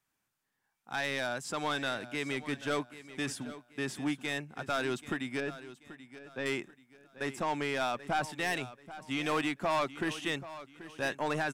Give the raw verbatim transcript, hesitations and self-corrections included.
I uh, someone uh, gave me a good joke this this weekend. I thought it was pretty good. They they told me, uh, Pastor Danny, do you know what you call a Christian that only has